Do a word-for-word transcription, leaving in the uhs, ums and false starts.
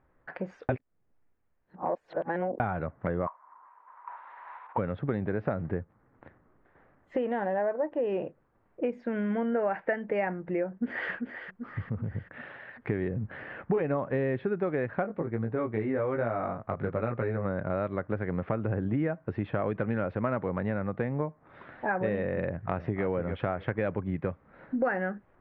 Que es otro menú. Claro, ahí va. Bueno, súper interesante. Sí, no, la verdad que es un mundo bastante amplio. Qué bien. Bueno, eh, yo te tengo que dejar porque me tengo que ir ahora a, a preparar para irme a dar la clase que me falta del día. Así ya hoy termino la semana porque mañana no tengo. Ah, bueno. Eh, así que bueno, ya, ya queda poquito. Bueno.